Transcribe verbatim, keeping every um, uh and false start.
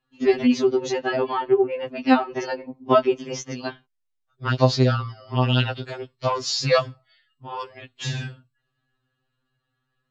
yhden riisuutumisen tai omaan duuniin, että mikä on teillä niin bucket listillä? Mä tosiaan mä oon aina tykännyt tanssia. Mä oon nyt